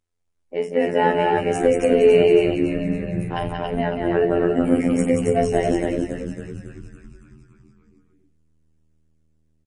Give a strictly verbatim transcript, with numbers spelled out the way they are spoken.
Es verdad, desde que... Ay, ay, ay, ay, dijiste que ibas a ir.